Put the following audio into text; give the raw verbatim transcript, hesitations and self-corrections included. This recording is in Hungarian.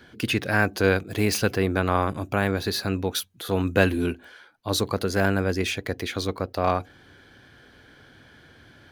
Kicsit át részleteiben a, a Privacy Sandbox-on belül azokat az elnevezéseket és azokat a